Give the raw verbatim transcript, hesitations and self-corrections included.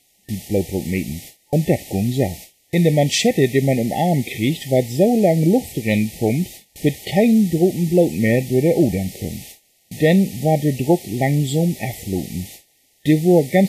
Bleib ruhig mieten. Und dat gung so. In der Manschette, die man im Arm kriegt, wat so lang Luft reinpumpt, wird kein Dropen Blut mehr durch der Odern kommen. Denn war der Druck langsam erfloten. Der war ganz